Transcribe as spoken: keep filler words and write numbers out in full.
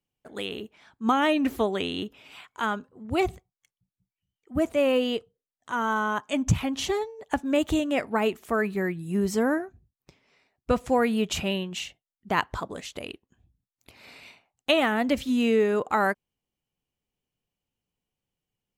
mindfully, um, with with a uh, intention of making it right for your user before you change that publish date. And if you are